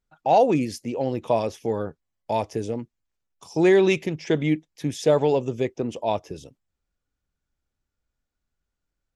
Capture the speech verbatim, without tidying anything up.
always the only cause for autism, clearly contribute to several of the victims' autism.